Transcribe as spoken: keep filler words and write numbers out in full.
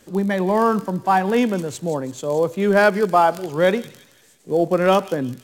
We may learn from Philemon this morning. So if you have your Bibles ready, we'll open it up and